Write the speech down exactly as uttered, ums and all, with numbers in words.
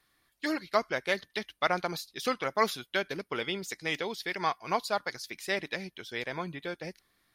Juhul kui kaupleja keeldub tehtud parandamast ja sul tuleb alustatud tööde lõpule viimiseks leida uus firma, on otstarbekas fikseerida ehitus- või remonditööde hetk.